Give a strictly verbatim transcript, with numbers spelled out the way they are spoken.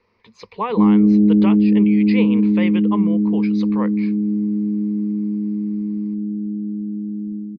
supply lines, the Dutch and Eugene favoured a more cautious approach.